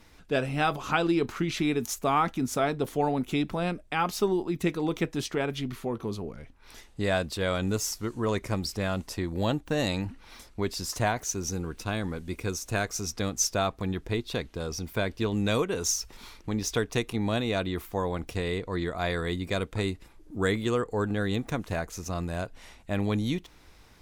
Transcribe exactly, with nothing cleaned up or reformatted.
that have highly appreciated stock inside the four oh one k plan, absolutely take a look at this strategy before it goes away. Yeah, Joe, and this really comes down to one thing, which is taxes in retirement, because taxes don't stop when your paycheck does. In fact, you'll notice when you start taking money out of your four oh one k or your I R A, you got to pay regular, ordinary income taxes on that. And when you